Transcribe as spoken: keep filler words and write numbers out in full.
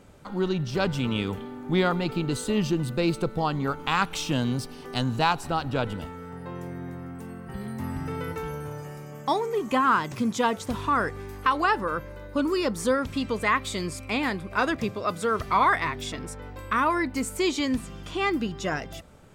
Not really judging you. We are making decisions based upon your actions, and that's not judgment. Only God can judge the heart. However, when we observe people's actions and other people observe our actions, our decisions can be judged.